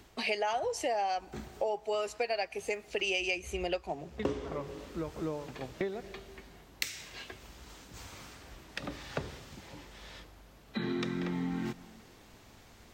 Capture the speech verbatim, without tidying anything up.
¿Congelado? O sea, ¿o puedo esperar a que se enfríe y ahí sí me lo como? Claro, lo, lo congela.